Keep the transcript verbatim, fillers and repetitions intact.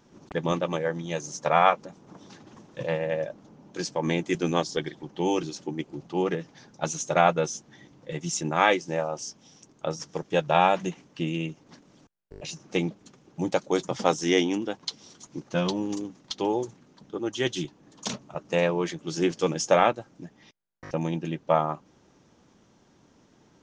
demanda maior Minas Extrata, é, principalmente dos nossos agricultores, os fumicultores, as estradas é, vicinais, né, as, as propriedades, que a gente tem muita coisa para fazer ainda. Então, tô, tô no dia a dia. Até hoje, inclusive, estou na estrada, né? Estamos indo ali para